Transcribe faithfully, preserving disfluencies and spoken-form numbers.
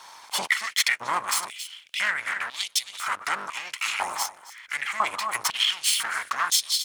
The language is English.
He clutched enormously, peering at the light in with her bum-old eyes, and hurried into the house for her glasses.